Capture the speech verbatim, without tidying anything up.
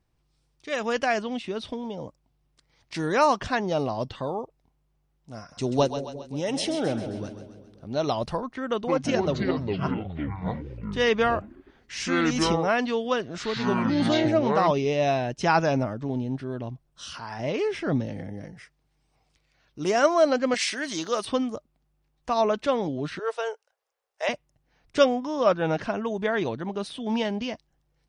这回戴宗学聪明了，只要看见老头那就问，年轻人不问。咱们的老头知道多见得我。这边施礼请安就问说：“这个公孙胜道爷家在哪儿住？您知道吗？”还是没人认识。连问了这么十几个村子，到了正午时分，哎，正饿着呢，看路边有这么个素面店，